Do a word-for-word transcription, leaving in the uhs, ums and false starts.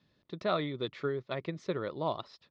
To tell you the truth, I consider it lost.